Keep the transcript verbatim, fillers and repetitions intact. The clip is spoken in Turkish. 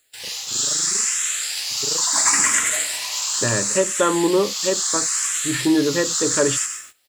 Evet, hep ben bunu hep bak düşünürüm, hep de karıştırırım.